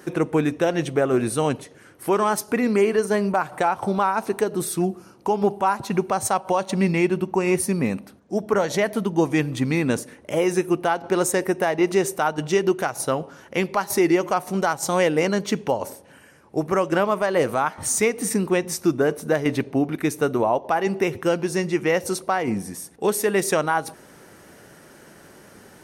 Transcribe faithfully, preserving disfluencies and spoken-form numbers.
Metropolitana de Belo Horizonte foram as primeiras a embarcar rumo à África do Sul como parte do Passaporte Mineiro do Conhecimento. O projeto do governo de Minas é executado pela Secretaria de Estado de Educação em parceria com a Fundação Helena Tipoff. O programa vai levar cento e cinquenta estudantes da rede pública estadual para intercâmbios em diversos países. Os selecionados